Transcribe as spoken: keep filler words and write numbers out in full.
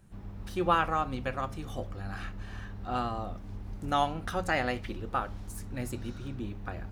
พี่ว่ารอบนี้เป็นรอบที่หกแล้วนะเอ่อน้องเข้าใจอะไรผิดหรือเปล่าในสิ่งที่พี่บีบไปอ่ะ